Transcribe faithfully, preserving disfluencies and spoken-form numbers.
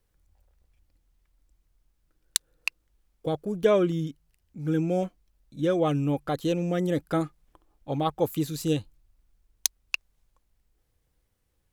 Kwaku jauli gblemo ye wano kakie nu manyrekan oma kofi susiɛ.